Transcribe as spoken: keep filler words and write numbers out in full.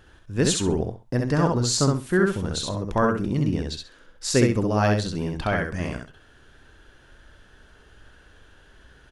This rule, and doubtless some fearfulness on the part of the Indians, saved the lives of the entire band.